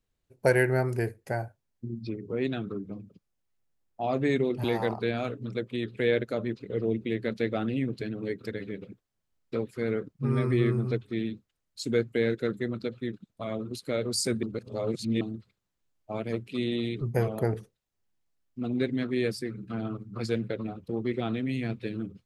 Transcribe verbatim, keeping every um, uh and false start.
Parade में हम देखते हैं। जी वही ना बोल रहा हूँ। और भी रोल प्ले करते हाँ। हैं यार, मतलब कि प्रेयर का भी रोल प्ले करते हैं, गाने ही होते हैं ना वो एक तरह के। तो फिर उनमें हम्म भी हम्म हम्म। मतलब कि सुबह प्रेयर करके मतलब कि आ, उसका उससे दिल बहलाओ उसमें। और है कि आ, बिल्कुल। मंदिर में भी ऐसे आ, भजन करना, तो वो भी गाने में ही आते हैं ना।